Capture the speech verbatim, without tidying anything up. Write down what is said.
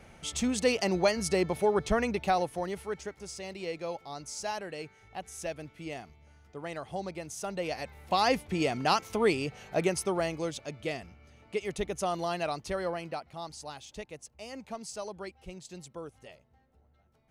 Tuesday and Wednesday before returning to California for a trip to San Diego on Saturday at seven p m The Reign are home again Sunday at five p m, not three, against the Wranglers again. Get your tickets online at ontario reign dot com slash tickets and come celebrate Kingston's birthday.